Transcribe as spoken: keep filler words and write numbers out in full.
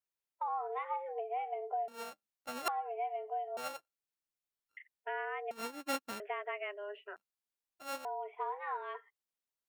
哦，那还是比那边贵，那还比那边贵多。啊，你们价大概多少？我想想啊，